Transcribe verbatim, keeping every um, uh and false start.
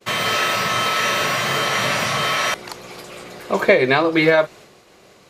Okay, now that we have